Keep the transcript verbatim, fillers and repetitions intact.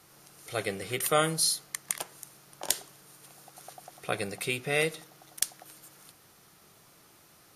plug in the headphones, plug in the keypad,